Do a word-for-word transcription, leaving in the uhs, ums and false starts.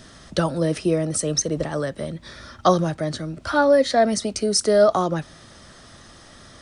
don't live here in the same city that I live in. All of my friends from college that I may speak to still, all of my